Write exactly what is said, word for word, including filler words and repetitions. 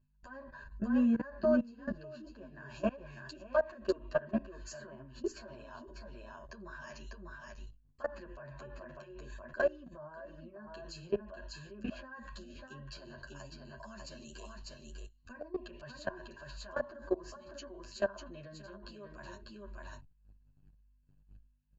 पर मेरा तो जी कहना है कि पत्र के उत्तर में स्वयं ही चले आओ चले आओ तुम्हारी तुम्हारी पत्र पढ़ते पढ़ते कई बार वीणा के चेहरे पर विषाद की एक झलक आई झलक और चली गई और चली गई। पढ़ने के पश्चात के पश्चात पत्र को उसने चुपचाप निरंजन की ओर बढ़ा की ओर बढ़ा